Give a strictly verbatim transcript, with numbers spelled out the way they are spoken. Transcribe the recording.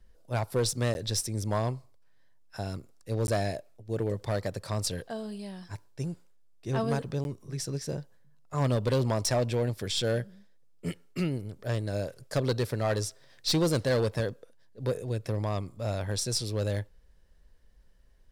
when I first met Justine's mom, um, it was at Woodward Park at the concert. Oh, yeah. I think it I might was, have been Lisa Lisa. I don't know, but it was Montel Jordan for sure. Mm-hmm. And uh, a couple of different artists. She wasn't there with her with, with her mom. Uh, her sisters were there.